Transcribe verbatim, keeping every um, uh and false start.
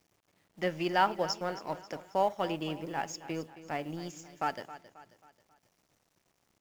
The villa was one of the four holiday villas built by Lee's father.